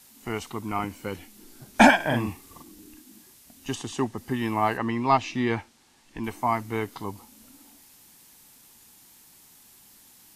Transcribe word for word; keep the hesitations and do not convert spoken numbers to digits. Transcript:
First Club nine fed. And just a super pigeon like. I mean, last year in the five bird club,